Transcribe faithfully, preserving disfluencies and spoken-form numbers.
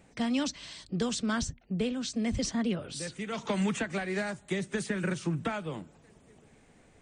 escaños, dos más de los necesarios. Deciros con mucha claridad que este es el resultado